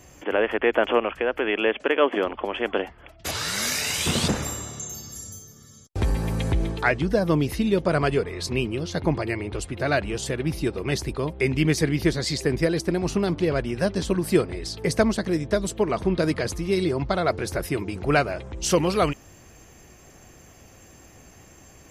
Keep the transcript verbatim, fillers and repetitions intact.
De la D G T tan solo nos queda pedirles precaución, como siempre. Ayuda a domicilio para mayores, niños, acompañamiento hospitalario, servicio doméstico. En Dime Servicios Asistenciales tenemos una amplia variedad de soluciones. Estamos acreditados por la Junta de Castilla y León para la prestación vinculada. Somos la única...